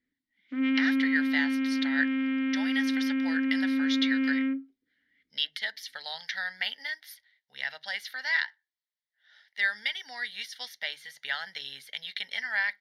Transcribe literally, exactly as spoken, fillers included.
After your fast start, join us for support in the first year group. Need tips for long-term maintenance? We have a place for that. There are many more useful spaces beyond these, and you can interact